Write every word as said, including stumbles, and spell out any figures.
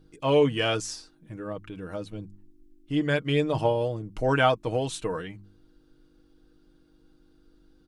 Oh, yes, interrupted her husband. He met me in the hall and poured out the whole story.